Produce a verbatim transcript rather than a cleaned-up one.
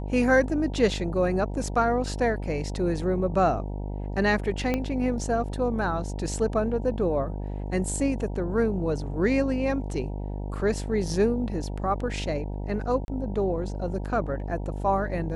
He heard the magician going up the spiral staircase to his room above, and after changing himself to a mouse to slip under the door and see that the room was really empty, Chris resumed his proper shape and opened the doors of the cupboard at the far end